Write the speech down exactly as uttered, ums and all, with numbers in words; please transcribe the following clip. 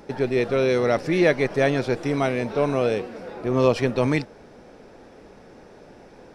El director de geografía, que este año se estima en el entorno de, de unos doscientos mil